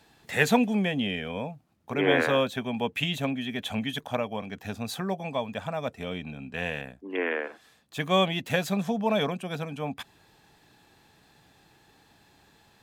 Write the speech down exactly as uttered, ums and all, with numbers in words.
대선 국면이에요. 그러면서 예. 지금 뭐 비정규직의 정규직화라고 하는 게 대선 슬로건 가운데 하나가 되어 있는데 예. 지금 이 대선 후보나 이런 쪽에서는 좀